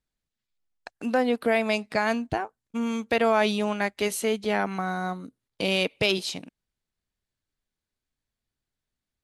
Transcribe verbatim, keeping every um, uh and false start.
Don't You Cry me encanta, mm, pero hay una que se llama eh, Patient.